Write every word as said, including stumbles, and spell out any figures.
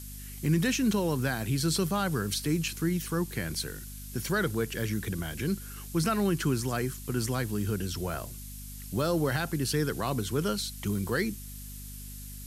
In addition to all of that, he's a survivor of stage three throat cancer, the threat of which, as you can imagine, was not only to his life, but his livelihood as well. Well, we're happy to say that Rob is with us, doing great.